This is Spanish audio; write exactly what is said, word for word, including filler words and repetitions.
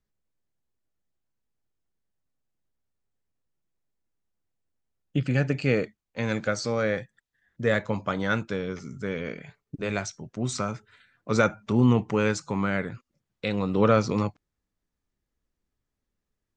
Y fíjate que en el caso de, de acompañantes de, de las pupusas, o sea, tú no puedes comer en Honduras una